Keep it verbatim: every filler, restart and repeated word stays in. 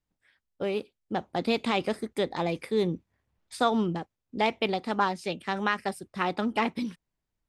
เอ้ยแบบประเทศไทยก็คือเกิดอะไรขึ้นส้มแบบได้เป็นรัฐบาลเสียงข้างมากแต่สุดท้ายต้องกลายเป็น